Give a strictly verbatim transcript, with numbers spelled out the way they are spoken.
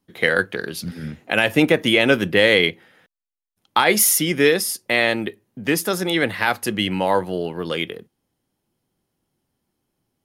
characters. Mm-hmm. And I think at the end of the day, I see this, and this doesn't even have to be Marvel related.